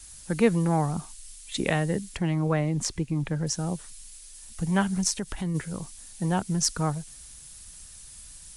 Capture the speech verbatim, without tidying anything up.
Forgive Nora," she added, turning away and speaking to herself, "but not Mister Pendril, and not Miss Garth."